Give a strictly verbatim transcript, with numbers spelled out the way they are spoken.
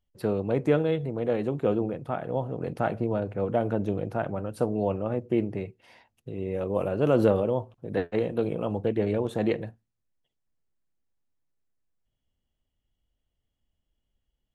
chờ mấy tiếng đấy thì mới đầy, giống kiểu dùng điện thoại đúng không? Dùng điện thoại khi mà kiểu đang cần dùng điện thoại mà nó sập nguồn, nó hết pin thì thì gọi là rất là dở đúng không? Thì đấy tôi nghĩ là một cái điểm yếu của xe điện đấy.